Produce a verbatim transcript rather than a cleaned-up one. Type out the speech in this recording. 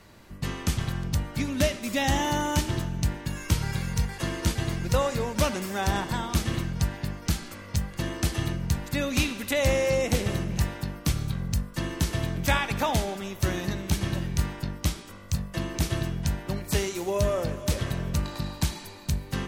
You let me down with all your running around. Still you pretend and try to call me friend. Don't say a word.